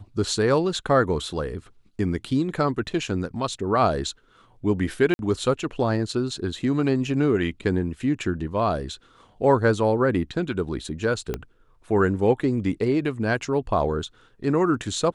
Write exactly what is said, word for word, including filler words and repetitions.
the sailless cargo slave, in the keen competition that must arise, will be fitted with such appliances as human ingenuity can in future devise, or has already tentatively suggested, for invoking the aid of natural powers in order to supplement